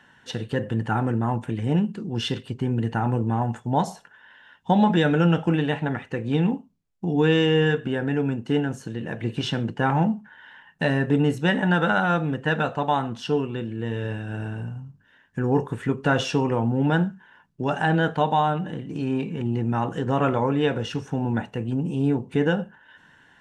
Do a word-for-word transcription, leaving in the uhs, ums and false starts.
شركات بنتعامل معاهم في الهند وشركتين بنتعامل معاهم في مصر. هم بيعملوا لنا كل اللي احنا محتاجينه، وبيعملوا مينتيننس للابليكيشن بتاعهم. آه، بالنسبة لي أنا بقى متابع طبعا شغل الورك فلو بتاع الشغل عموما. وأنا طبعا الإيه اللي مع الإدارة العليا بشوف هم محتاجين إيه وكده.